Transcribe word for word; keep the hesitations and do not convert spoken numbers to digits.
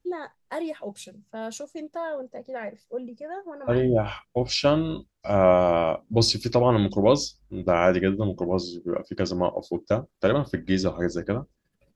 لا، اريح اوبشن. فشوف انت، وانت اكيد عارف، قول لي كده وانا معاك. اريح اوبشن. آه بصي، في طبعا الميكروباص ده عادي جدا. الميكروباص بيبقى فيه كذا موقف وبتاع، تقريبا في الجيزه وحاجات زي كده.